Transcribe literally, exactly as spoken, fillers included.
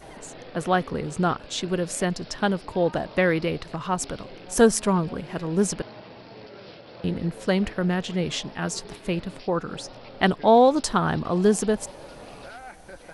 As likely as not, she would have sent a ton of coal that very day to the hospital. So strongly had Elizabeth inflamed her imagination as to the fate of hoarders. And all the time, Elizabeth